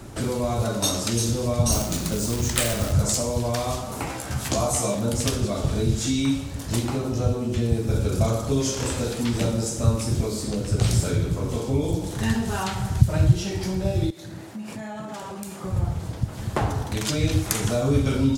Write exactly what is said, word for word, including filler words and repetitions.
Dagmar Zvěřová, Martin Bezouška, Jana Kasalová, Václav Mencel, Ivan Krejčí, ředitel úřadu inženýr Petr Bartoš, ostatní zaměstnanci, prosím, ať se představí do protokolu. František Čunderík. Michála Válníková. Děkuji, zahajuji první